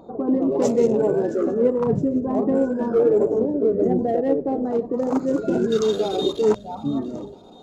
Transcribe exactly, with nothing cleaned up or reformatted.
మీరు వచ్చిందంటే నేను డైరెక్టర్ నా ఇక్కడ